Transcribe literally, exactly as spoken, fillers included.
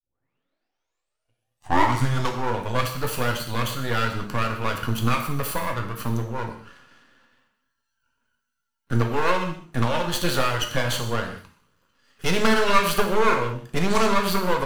For everything in the world, the lust of the flesh, the lust of the eyes, and the pride of life comes not from the Father, but from the world. And the world and all of its desires pass away. Any man who loves the world, anyone who loves the world,